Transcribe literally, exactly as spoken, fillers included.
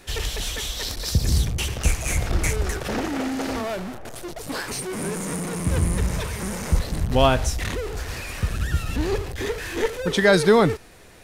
What? What you guys doing?